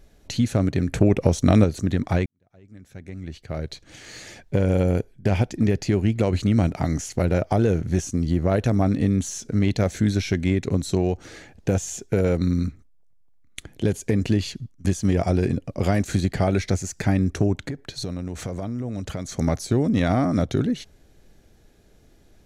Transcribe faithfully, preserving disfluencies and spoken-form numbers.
tiefer mit dem Tod auseinandersetzt, mit dem eigenen, der eigenen Vergänglichkeit. Äh, da hat in der Theorie, glaube ich, niemand Angst, weil da alle wissen, je weiter man ins Metaphysische geht und so, dass ähm, letztendlich wissen wir ja alle in, rein physikalisch, dass es keinen Tod gibt, sondern nur Verwandlung und Transformation. Ja, natürlich.